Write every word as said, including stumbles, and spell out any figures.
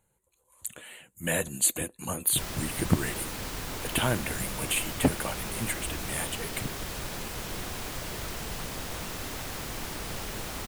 Madden spent months recuperating, a time during which he took on an interest in magic.